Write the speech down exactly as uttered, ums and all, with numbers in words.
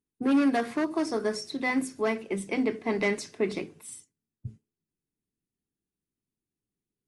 meaning the focus of the students' work is independent projects.